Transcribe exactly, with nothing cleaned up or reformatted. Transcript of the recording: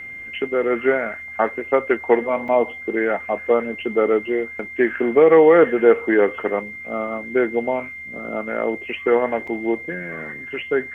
Çi derece hakikati Kur'an nas kiriye hatta ne çi derece tekildara ve de de xuya kirin. Beguman yani ev tiştevana ku goti tiştek